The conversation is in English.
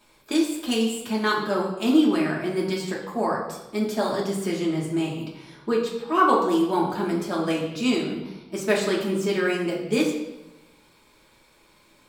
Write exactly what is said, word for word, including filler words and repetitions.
This case cannot go anywhere in the district court until a decision is made, which probably won't come until late June, especially considering that this